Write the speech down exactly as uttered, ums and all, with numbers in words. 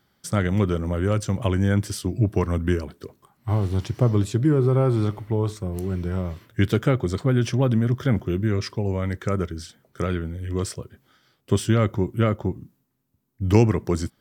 snage modernom avijacijom, ali Njemci su uporno odbijali to. A, znači Pavelić je bio za razvoj zrakoplovstva u en de ha. I takako, zahvaljujući Vladimiru Krem koji je bio školovani kadar iz Kraljevine Jugoslavije. To su jako, jako dobro pozicionirani